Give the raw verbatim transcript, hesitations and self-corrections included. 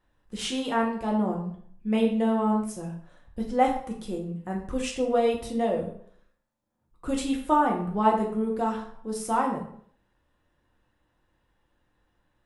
The she and Gannon made no answer, but left the king and pushed away to know. Could he find why the Gruagach was silent?